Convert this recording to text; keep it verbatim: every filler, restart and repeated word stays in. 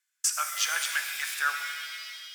of judgment if there